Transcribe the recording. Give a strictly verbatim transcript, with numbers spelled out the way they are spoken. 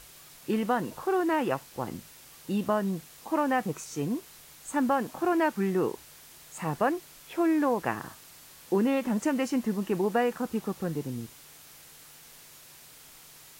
일 번 코로나 여권, 이 번 코로나 백신, 삼 번 코로나 블루, 사 번 욜로가. 오늘 당첨되신 두 분께 모바일 커피 쿠폰 드립니다.